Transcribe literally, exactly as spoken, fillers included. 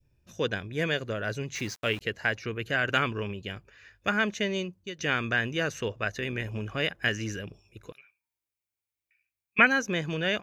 خودم یه مقدار از اون چیزهایی که تجربه کردم رو میگم و همچنین یه جمع‌بندی از صحبت‌های مهمون‌های عزیزمون میکنم. من از مهمونای